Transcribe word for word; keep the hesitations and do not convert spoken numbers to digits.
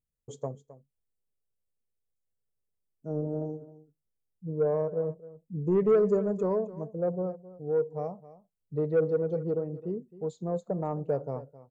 पूछता हूँ। यार डीडीएलजे में जो मतलब वो था, डीडीएलजे में जो हीरोइन थी उसमें उसका नाम क्या था?